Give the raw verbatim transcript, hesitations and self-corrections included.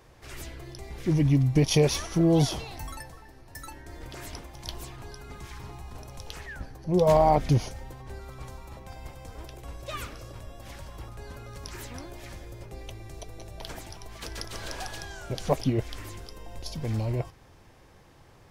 Move it, you bitch-ass fools. Ah, yeah, fuck you, stupid Naga.